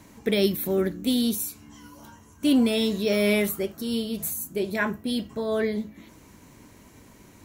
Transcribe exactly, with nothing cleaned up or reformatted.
pray for these teenagers, the kids, the young people,